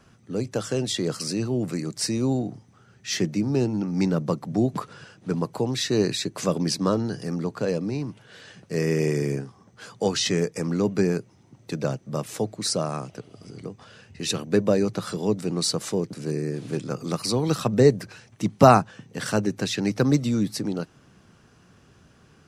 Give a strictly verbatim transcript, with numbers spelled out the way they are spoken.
לא ייתכן שיחזירו ויוציאו שדים מן הבקבוק במקום ש, שכבר מזמן הם לא קיימים, או שהם לא ב... את יודעת, בפוקוס ה... זה לא... יש הרבה בעיות אחרות ונוספות, ו... ולחזור לכבד טיפה אחד את השני, תמיד יהיו יוצאים מן ה...